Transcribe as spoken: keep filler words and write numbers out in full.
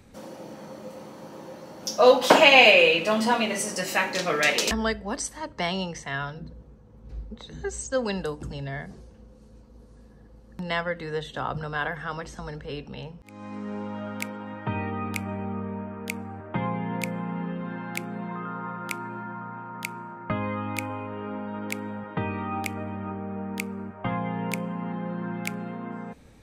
Okay, don't tell me this is defective already. I'm like, what's that banging sound? Just the window cleaner. Never do this job, no matter how much someone paid me.